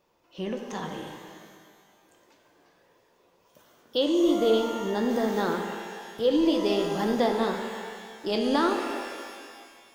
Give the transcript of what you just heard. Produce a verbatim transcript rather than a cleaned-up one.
ಹೇಳುತ್ತಾರೆ. ಎಲ್ಲಿದೆ ನಂದನ, ಎಲ್ಲಿದೆ ಬಂಧನ, ಎಲ್ಲ